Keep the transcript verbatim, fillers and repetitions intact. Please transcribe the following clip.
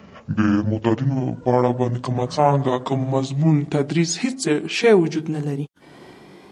بمعتادینو په اړه باندې کومه څانګه کوم مضمون تدریس هیڅ شی وجود نه لري.